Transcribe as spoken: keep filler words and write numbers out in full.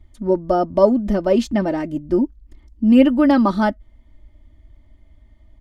ಒಬ್ಬ ಬೌದ್ಧ ವೈಷ್ಣವರಾಗಿದ್ದು, ನಿರ್ಗುಣ ಮಹಾತ್